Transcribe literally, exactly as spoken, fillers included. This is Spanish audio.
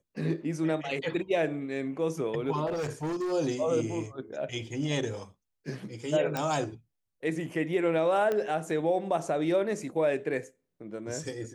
Hizo una maestría en, en coso, boludo. Jugador de fútbol y, jugador de fútbol, claro. e ingeniero. Ingeniero claro. naval. Es ingeniero naval, hace bombas, aviones y juega de tres. ¿Entendés? Sí,